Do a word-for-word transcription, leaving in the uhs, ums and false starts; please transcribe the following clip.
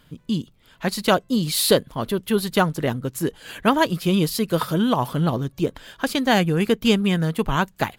益，还是叫益盛，就就是这样子两个字。然后它以前也是一个很老很老的店，它现在有一个店面呢，就把它改